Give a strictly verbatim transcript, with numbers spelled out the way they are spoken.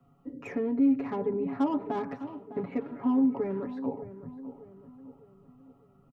Trinity Academy, Halifax, and Hipperholm Grammar School.